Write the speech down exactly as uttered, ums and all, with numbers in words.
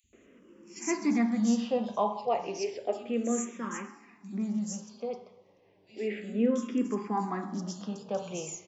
Has the definition of what it is optimal size been revisited with new key performance indicator placed?